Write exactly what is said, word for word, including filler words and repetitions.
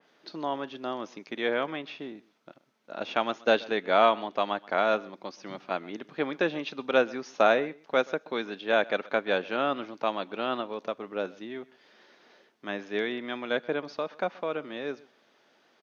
muito nômade não, assim, queria realmente achar uma cidade legal, montar uma casa, construir uma família, porque muita gente do Brasil sai com essa coisa de, ah, quero ficar viajando, juntar uma grana, voltar pro Brasil, mas eu e minha mulher queremos só ficar fora mesmo.